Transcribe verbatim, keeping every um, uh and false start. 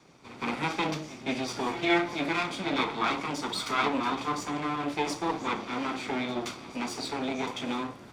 What happened, you just go here. You can actually like, like and subscribe, and I'll talk someone on Facebook, but I'm not sure you necessarily get to know